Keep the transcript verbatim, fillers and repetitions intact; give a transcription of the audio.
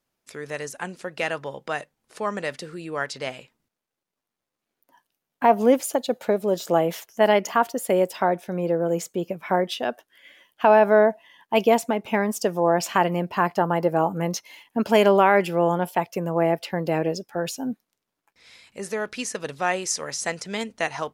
through that is unforgettable but formative to who you are today? I've lived such a privileged life that I'd have to say it's hard for me to really speak of hardship. However, I guess my parents' divorce had an impact on my development and played a large role in affecting the way I've turned out as a person. Is there a piece of advice or a sentiment that helped